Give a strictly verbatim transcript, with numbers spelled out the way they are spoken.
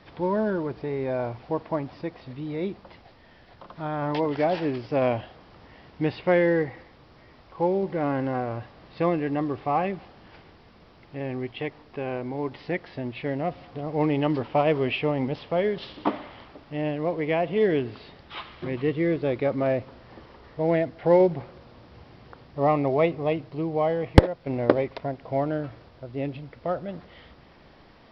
Explorer with a uh, four point six V eight. Uh, what we got is uh, misfire code on uh, cylinder number five, and we checked uh, mode six, and sure enough only number five was showing misfires. And what we got here is, what I did here is I got my low amp probe around the white light blue wire here up in the right front corner of the engine compartment.